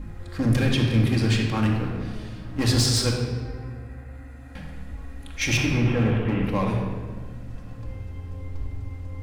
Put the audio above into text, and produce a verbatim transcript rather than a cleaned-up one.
când trece prin criză și panică, este să se și și din cele spirituale,